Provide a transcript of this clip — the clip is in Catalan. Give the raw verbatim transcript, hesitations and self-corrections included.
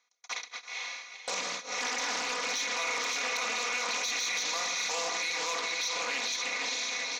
Participa representando el neoclasicisme Igor Stravinsky.